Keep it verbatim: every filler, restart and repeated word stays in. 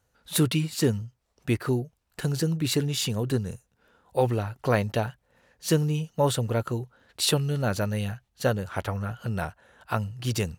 जुदि जों बेखौ थोंजों बिसोरनि सिङाव दोनो, अब्ला क्लायेन्टआ जोंनि मावसोमग्राखौ थिसननो नाजानाया जानो हाथावना होन्ना आं गिदों।